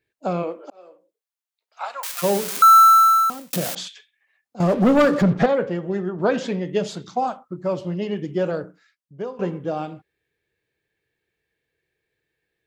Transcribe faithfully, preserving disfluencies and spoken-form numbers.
uh, I don't know, contest. Uh, we weren't competitive. We were racing against the clock because we needed to get our building done.